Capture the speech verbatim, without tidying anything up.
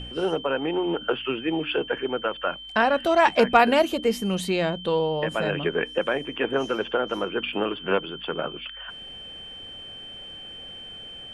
δεν θα παραμείνουν στους Δήμους τα χρήματα αυτά. Άρα τώρα Υπάρχει... επανέρχεται στην ουσία το επανέρχεται. θέμα. Επανέρχεται και θέλουν τα λεφτά να τα μαζέψουν όλα στην Τράπεζα της Ελλάδος.